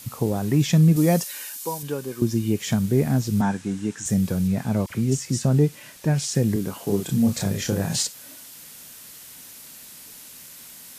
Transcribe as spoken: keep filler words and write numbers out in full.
کوالیشن میگوید بامداد روز یکشنبه از مرگ یک زندانی عراقی سی ساله در سلول خود مطلع شده است.